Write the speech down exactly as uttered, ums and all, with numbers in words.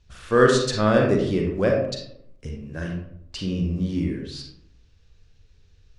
First time that he had wept in nineteen years.